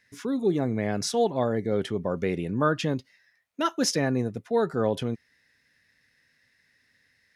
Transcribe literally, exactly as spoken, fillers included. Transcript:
The frugal young man sold Arrigo to a Barbadian merchant, notwithstanding that the poor girl to